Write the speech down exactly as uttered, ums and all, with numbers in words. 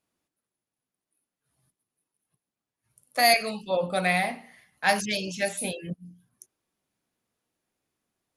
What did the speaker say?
Pega um pouco, né, a gente, assim.